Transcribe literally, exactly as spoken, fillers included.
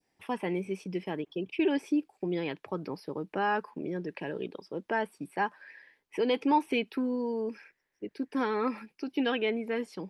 Parfois, ça nécessite de faire des calculs aussi, combien il y a de prot dans ce repas, combien de calories dans ce repas, si ça. C'est- Honnêtement, c'est tout, c'est tout un, toute une organisation.